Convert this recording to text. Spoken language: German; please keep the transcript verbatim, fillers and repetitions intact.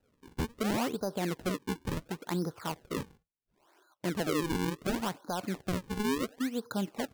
genau über seine Kunden täglich angefragt wird. Unter den Limitierungsdaten ist dieses Konzept